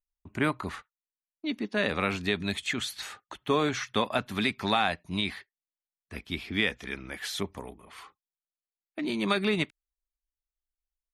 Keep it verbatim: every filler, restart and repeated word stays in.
упреков, не питая враждебных чувств к той, что отвлекла от них таких ветреных супругов. Они не могли не